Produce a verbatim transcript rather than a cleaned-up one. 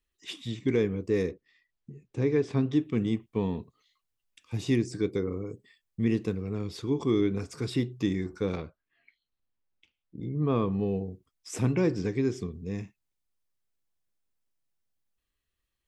しちじぐらいまで、大概さんじゅっぷんにいっぽん走る姿が見れたのがな、すごく懐かしいっていうか、今はもうサンライズだけですもんね。